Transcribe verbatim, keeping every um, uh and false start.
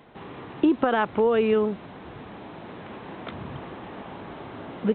E para apoio